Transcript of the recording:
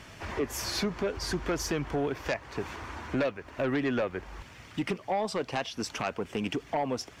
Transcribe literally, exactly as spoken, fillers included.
It's super, super simple, effective. Love it. I really love it. You can also attach this tripod thingy to almost